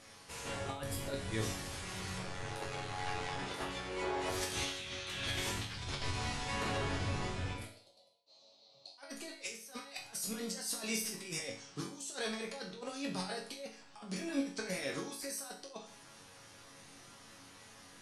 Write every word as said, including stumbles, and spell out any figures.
आज तक युग। इस समय असमंजस वाली स्थिति है। रूस और अमेरिका दोनों ही भारत के अभिन्न मित्र हैं। रूस के साथ तो